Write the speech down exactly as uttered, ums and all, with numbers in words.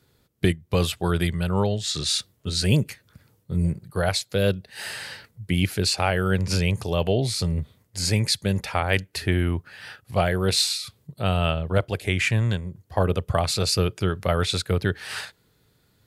big buzzworthy minerals is zinc. And grass-fed beef is higher in zinc levels, and zinc's been tied to virus uh, replication and part of the process that the viruses go through.